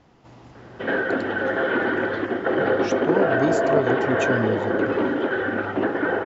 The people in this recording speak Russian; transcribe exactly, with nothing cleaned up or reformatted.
что быстро выключи музыку